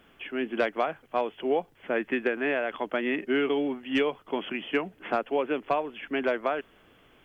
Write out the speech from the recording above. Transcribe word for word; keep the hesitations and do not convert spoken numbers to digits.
chemin du Lac-Vert, phase trois. Ça a été donné à la compagnie Eurovia Construction. C'est la troisième phase du chemin du Lac-Vert.